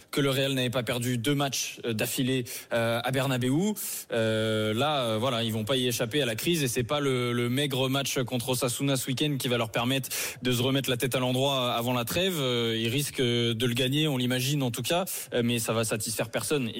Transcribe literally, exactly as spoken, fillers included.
que le Real n'avait pas perdu deux matchs d'affilée euh, à Bernabéu. Euh, là, euh, voilà, ils vont pas y échapper à la crise et c'est pas le, le maigre match contre Osasuna ce week-end qui va leur permettre de se remettre la tête à l'endroit avant la trêve. Euh, ils risquent de le gagner, on l'imagine en tout cas, mais ça va satisfaire personne.